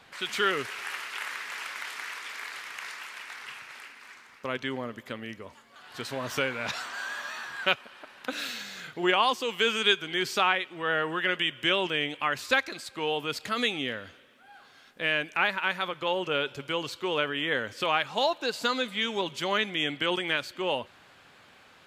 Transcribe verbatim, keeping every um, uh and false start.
It's the truth. But I do want to become Eagle. Just want to say that. We also visited the new site where we're going to be building our second school this coming year. And I, I have a goal to, to build a school every year. So I hope that some of you will join me in building that school.